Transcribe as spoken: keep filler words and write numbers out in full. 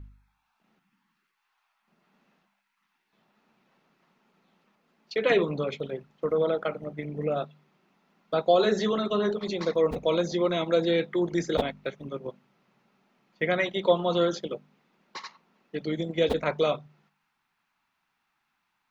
সেটাই বন্ধু, আসলে ছোটবেলার কাটানো দিনগুলা বা কলেজ জীবনের কথাই তুমি চিন্তা করো না, কলেজ জীবনে আমরা যে ট্যুর দিছিলাম একটা সুন্দরবন, সেখানে কি কম মজা হয়েছিল? যে দুই দিন গিয়ে যে থাকলাম।